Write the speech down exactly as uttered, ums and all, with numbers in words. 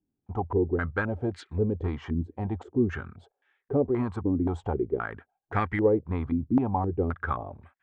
Program benefits, limitations, and exclusions. Comprehensive Audio Study Guide. Copyright Navy B M R dot com.